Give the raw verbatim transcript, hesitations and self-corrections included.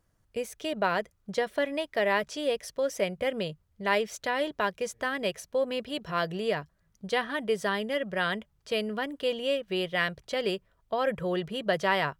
इसके बाद जफ़र ने कराची एक्सपो सेंटर में लाइफ़स्टाइल पाकिस्तान एक्सपो में भी भाग लिया, जहाँ डिज़ाइनर ब्रांड चेनवन के लिए वे रैंप चले और ढोल भी बजाया।